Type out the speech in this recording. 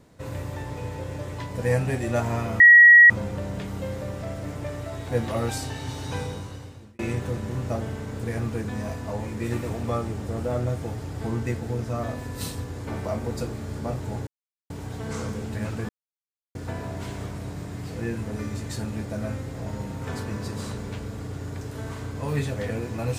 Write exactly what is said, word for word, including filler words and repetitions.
three hundred ilaha five hours di ito buntag three hundred niya awang bili ng umbag yung kadala ko full day ko kung sa paabot sa bangko three hundred so yun bali six hundred tanan ang expenses okay siya kaya nano